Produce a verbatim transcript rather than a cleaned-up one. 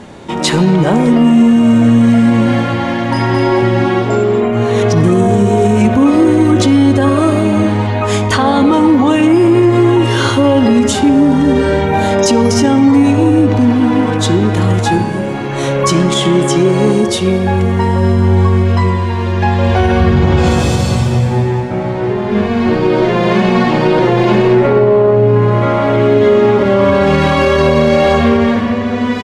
城南你不知道他们为何离去，就像你不知道这竟是结局。